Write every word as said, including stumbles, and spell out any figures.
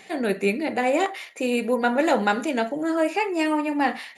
Nổi tiếng ở đây á, thì bún mắm với lẩu mắm thì nó cũng hơi khác nhau, nhưng mà